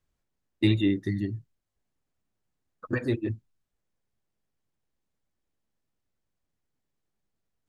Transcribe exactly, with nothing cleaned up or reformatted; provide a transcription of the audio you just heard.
Entendi, entendi. Eu entendi.